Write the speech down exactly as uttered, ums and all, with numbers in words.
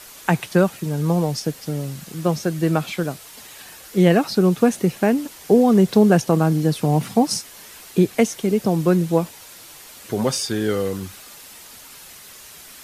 acteur finalement dans cette, euh, dans cette démarche-là. Et alors, selon toi, Stéphane, où en est-on de la standardisation en France et est-ce qu'elle est en bonne voie ? Pour moi, c'est... Euh...